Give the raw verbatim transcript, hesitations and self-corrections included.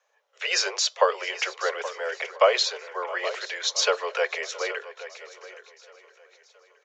Wisents, partly interbred with American bison, were reintroduced several decades later.